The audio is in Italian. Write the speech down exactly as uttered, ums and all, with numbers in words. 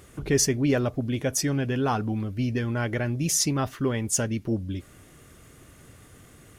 che seguì alla pubblicazione dell'album vide una grandissima affluenza di pubblico.